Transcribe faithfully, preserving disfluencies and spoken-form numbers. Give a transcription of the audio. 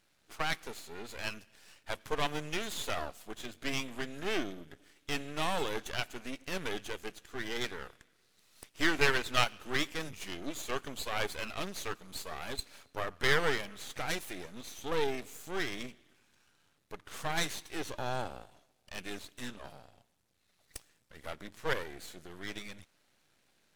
practices and have put on the new self, which is being renewed in knowledge after the image of its creator. Here there is not Greek and Jew, circumcised and uncircumcised, barbarian, Scythian, slave, free, but Christ is all and is in all. May God be praised through the reading and